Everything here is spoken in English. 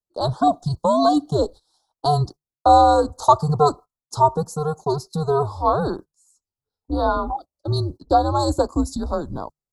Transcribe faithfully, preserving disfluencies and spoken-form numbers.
and how people like it, and uh, talking about topics that are close to their hearts. Yeah, I mean, Dynamite, is that close to your heart? No.